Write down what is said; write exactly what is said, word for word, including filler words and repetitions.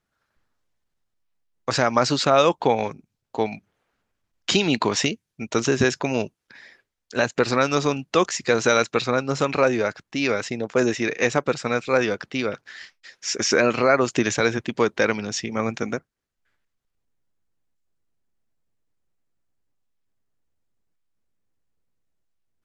O sea, más usado con, con químicos, ¿sí? Entonces es como, las personas no son tóxicas, o sea, las personas no son radioactivas, y no puedes decir, esa persona es radioactiva. Es, es raro utilizar ese tipo de términos, ¿sí? ¿Me hago entender?